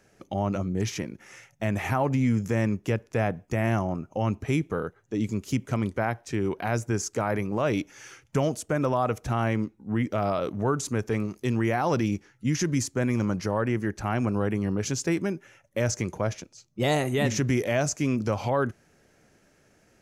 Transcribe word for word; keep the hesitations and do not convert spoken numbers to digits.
on a mission. And how do you then get that down on paper that you can keep coming back to as this guiding light? Don't spend a lot of time re, uh, wordsmithing. In reality, you should be spending the majority of your time when writing your mission statement asking questions. Yeah, yeah. You should be asking the hard